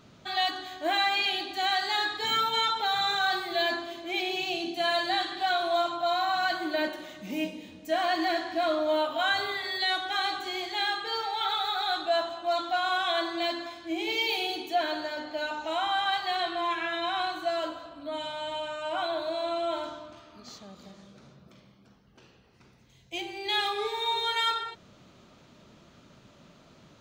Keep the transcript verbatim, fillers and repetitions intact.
لك وغلقت الأبواب وقالت هيت لك قال معاذ الله إنه